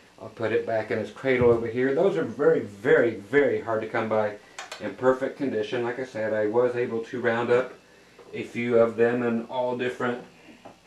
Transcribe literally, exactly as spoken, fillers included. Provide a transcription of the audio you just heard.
I'll put it back in its cradle over here. Those are very, very, very hard to come by in perfect condition. Like I said, I was able to round up a few of them in all different